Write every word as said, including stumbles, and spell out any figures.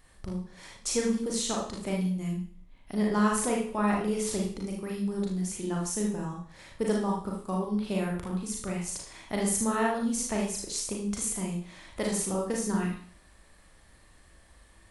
till he was shot defending them, and at last lay quietly asleep in the green wilderness he loved so well, with a lock of golden hair upon his breast, and a smile on his face which seemed to say that as long as night